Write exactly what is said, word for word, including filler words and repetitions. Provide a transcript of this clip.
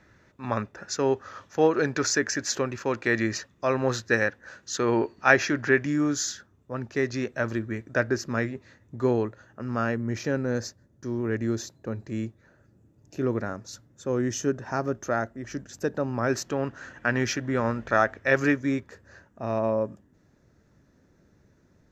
month. So four into six, it's twenty-four kgs, almost there. So I should reduce one kilogram every week. That is my goal, and my mission is to reduce twenty kilograms. So you should have a track, you should set a milestone, and you should be on track every week. uh,